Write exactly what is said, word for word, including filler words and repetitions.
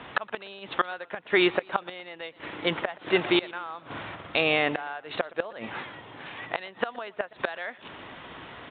companies from other countries that come in and they invest in Vietnam, and uh, they start building. And in some ways that's better.